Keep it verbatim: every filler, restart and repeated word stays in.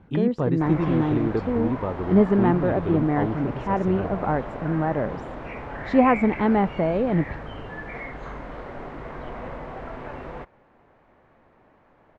He in nineteen ninety-two and is a member of the American Academy of Arts and Letters. She has an M F A and a